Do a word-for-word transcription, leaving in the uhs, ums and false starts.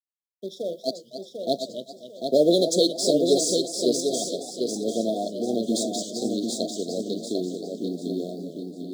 Well, we're going to take some of this, this, this, this and we're going to we're going to do some some stuff with it, I think, to the